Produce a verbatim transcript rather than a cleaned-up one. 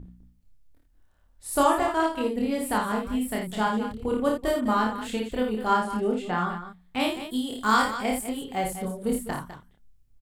સો ટકા કેન્દ્રીય સહાયથી સંચાલિત પૂર્વોત્તર માર્ગ ક્ષેત્ર વિકાસ યોજના એન ઈ આર એસ ઈ એસનો વિસ્તાર